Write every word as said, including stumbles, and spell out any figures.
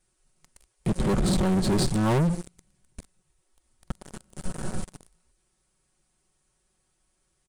It works like this now.